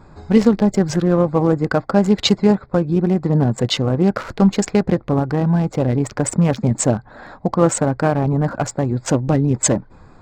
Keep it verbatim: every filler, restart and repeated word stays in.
В результате взрыва во Владикавказе в четверг погибли двенадцать человек, в том числе предполагаемая террористка-смертница. Около сорока раненых остаются в больнице.